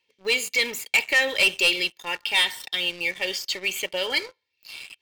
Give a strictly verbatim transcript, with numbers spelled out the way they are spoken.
Wisdom's Echo, a daily podcast. I am your host, Teresa Bowen,